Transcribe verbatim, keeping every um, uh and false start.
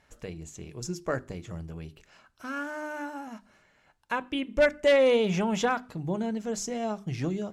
birthday, you see. It was his birthday during the week. Ah, happy birthday, Jean-Jacques. Bon anniversaire, joyeux